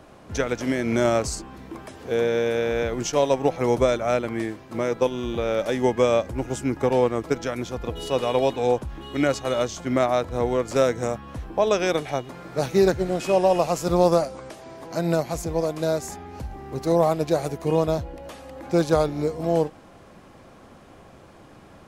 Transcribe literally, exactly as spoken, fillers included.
رجع لجميع الناس، وإن شاء الله بروح الوباء العالمي، ما يضل أي وباء، نخلص من كورونا وترجع النشاط الاقتصادي على وضعه والناس على اجتماعاتها وارزاقها، والله غير الحال. بحكي لك إنه إن شاء الله الله يحسن الوضع عنا ويحسن وضع الناس وتروح عن جائحة الكورونا وترجع الأمور